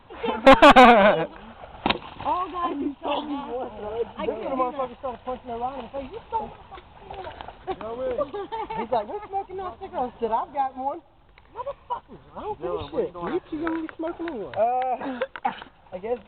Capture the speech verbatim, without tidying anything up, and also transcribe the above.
All guys do something. I get the motherfucker started punching around in the face. You stole my fucking cigarette. He's like, we're smoking no cigarettes. I said, I've got one. Motherfuckers, I don't give a shit. You two gonna be smoking anyway. Uh, I guess.